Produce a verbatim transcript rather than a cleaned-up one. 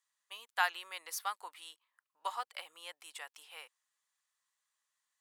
میں تعلیم نسواں کو بھی بہت اہمیت دی جاتی ہے۔